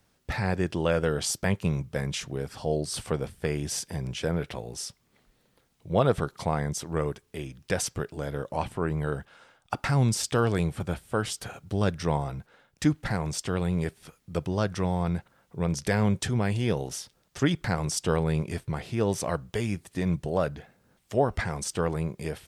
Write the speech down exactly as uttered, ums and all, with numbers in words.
padded leather spanking bench with holes for the face and genitals. One of her clients wrote a desperate letter offering her a pound sterling for the first blood drawn, two pounds sterling if the blood drawn runs down to my heels, three pounds sterling if my heels are bathed in blood, four pounds sterling if